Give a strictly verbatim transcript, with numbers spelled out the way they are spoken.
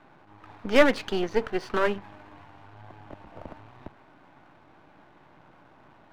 Девочки, язык весной.